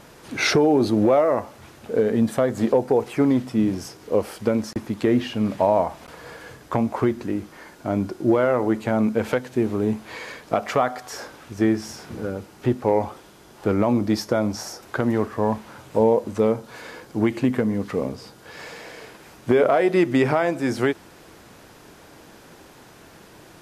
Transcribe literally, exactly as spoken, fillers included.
shows where, uh, in fact, the opportunities of densification are concretely, and where we can effectively attract these uh, people, the long-distance commuter or the weekly commuters. The idea behind this